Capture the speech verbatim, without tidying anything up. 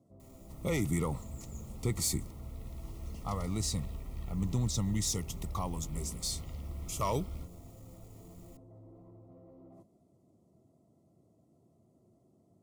Hey, Vito. Take a seat. All right, listen. I've been doing some research into Carlos' business. So?